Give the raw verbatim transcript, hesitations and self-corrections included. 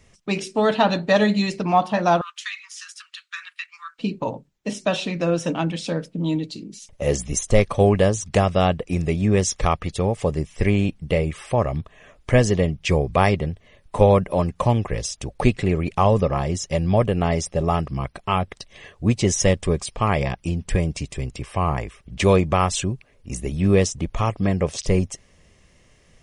We explored how to better use the multilateral trading system to benefit more people, especially those in underserved communities. As the stakeholders gathered in the U S Capitol for the three-day forum, President Joe Biden called on Congress to quickly reauthorize and modernize the Landmark Act, which is set to expire in twenty twenty-five. Joy Basu is the U S Department of State